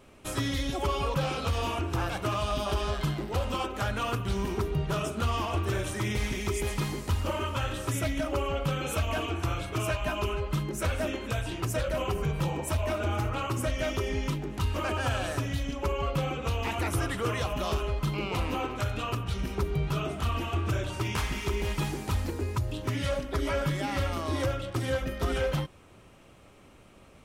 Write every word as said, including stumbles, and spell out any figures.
See what the Lord has done. What God cannot do does not exist. Come and see second, what the second, Lord has done. Second, second, blessing, second, second, second, around second. Me. Come and see what the Lord I can see the glory of God. Mm. What God cannot do does not exist. Yeah, yeah, yeah, yeah, yeah, yeah.